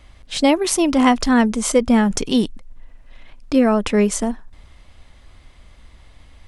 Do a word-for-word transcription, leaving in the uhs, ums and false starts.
She never seemed to have time to sit down to eat. Dear old Teresa.